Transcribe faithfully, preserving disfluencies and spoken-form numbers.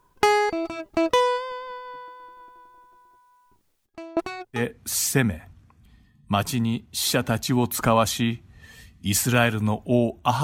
で攻め、町に死者たちを遣わし、イスラエルの王アハ